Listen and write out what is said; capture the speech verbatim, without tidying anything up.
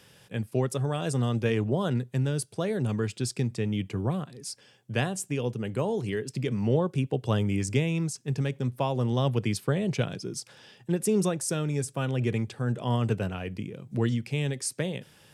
and Forza Horizon on day one, and those player numbers just continued to rise. That's the ultimate goal here, is to get more people playing these games and to make them fall in love with these franchises. And it seems like Sony is finally getting turned on to that idea, where you can expand.